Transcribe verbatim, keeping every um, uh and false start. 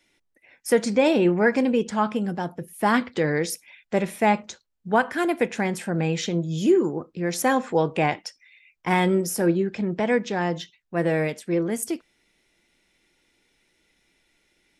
So today we're going to be talking about the factors that affect what kind of a transformation you yourself will get. And so you can better judge whether it's realistic